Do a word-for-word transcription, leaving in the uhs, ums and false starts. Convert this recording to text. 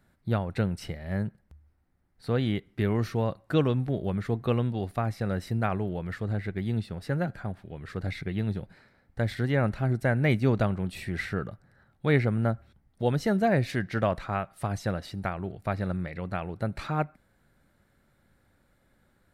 要挣钱。所以比如说哥伦布，我们说哥伦布发现了新大陆，我们说他是个英雄，现在看我们说他是个英雄，但实际上他是在内疚当中去世的。为什么呢？我们现在是知道他发现了新大陆，发现了美洲大陆，但他